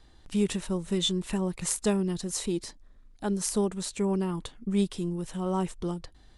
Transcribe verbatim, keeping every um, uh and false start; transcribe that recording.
Beautiful vision fell like a stone at his feet, and the sword was drawn out, reeking with her lifeblood.